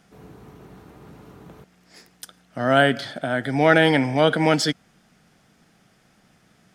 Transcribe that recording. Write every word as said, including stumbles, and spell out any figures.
All right, uh, good morning and welcome once again.